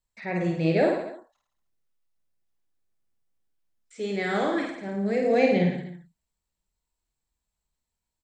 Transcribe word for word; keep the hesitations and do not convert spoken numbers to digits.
¿Jardinero? Sí, ¿no? Está muy buena.